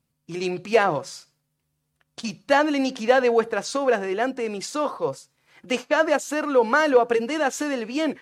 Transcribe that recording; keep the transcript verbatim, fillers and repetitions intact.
y limpiaos. Quitad la iniquidad de vuestras obras de delante de mis ojos. Dejad de hacer lo malo, aprended a hacer el bien,